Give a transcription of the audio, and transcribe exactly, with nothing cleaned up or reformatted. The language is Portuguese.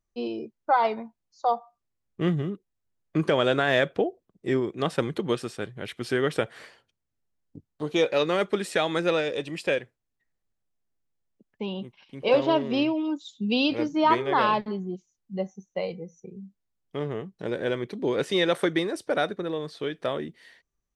Prime, só. Uhum. Então, ela é na Apple. Eu... Nossa, é muito boa essa série. Acho que você ia gostar. Porque ela não é policial, mas ela é de mistério. Sim. En- Eu já vi Então, uns ela é vídeos e bem legal. análises dessa série, assim. Uhum. Ela, ela é muito boa. Assim, ela foi bem inesperada quando ela lançou e tal.